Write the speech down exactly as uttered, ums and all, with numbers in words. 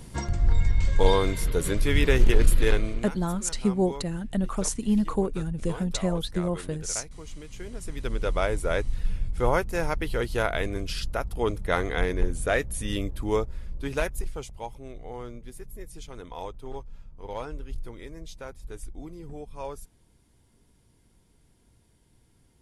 At last, he walked out and across the inner courtyard of the hotel to the office. Schön, dass ihr wieder mit dabei seid. Für heute habe ich euch ja einen Stadtrundgang, eine Sightseeing-Tour durch Leipzig versprochen und wir sitzen jetzt hier schon im Auto, rollen Richtung Innenstadt, das Uni-Hochhaus.